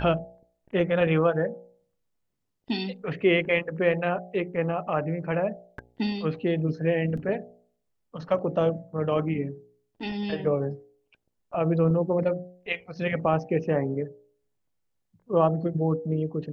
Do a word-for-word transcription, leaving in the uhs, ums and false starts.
हाँ, एक है ना रिवर है। हम्म। उसके एक एंड पे है ना, एक है ना आदमी खड़ा है। हम्म। उसके दूसरे एंड पे उसका कुत्ता, डॉगी है, पेट हम्म। डॉग है। अभी दोनों को मतलब एक दूसरे के पास कैसे आएंगे? तो अभी कोई बोट नहीं है, कुछ